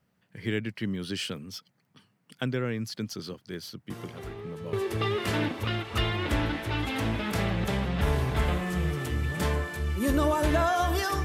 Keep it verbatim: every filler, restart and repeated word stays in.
hereditary musicians. And there are instances of this people have written about. You know I love you.